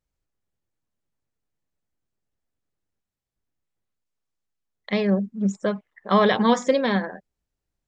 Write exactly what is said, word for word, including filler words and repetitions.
ايوه بالظبط. اه لا، ما هو السينما